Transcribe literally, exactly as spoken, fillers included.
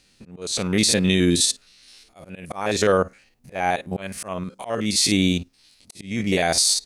was some recent news of an advisor that went from R B C to U B S